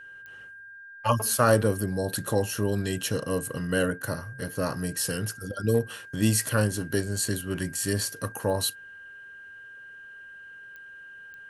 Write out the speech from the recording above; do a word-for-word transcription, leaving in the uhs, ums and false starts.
outside of the multicultural nature of America, if that makes sense. Because I know these kinds of businesses would exist across